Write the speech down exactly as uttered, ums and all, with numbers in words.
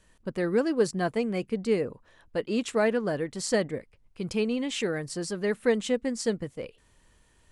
But there really was nothing they could do but each write a letter to Cedric, containing assurances of their friendship and sympathy.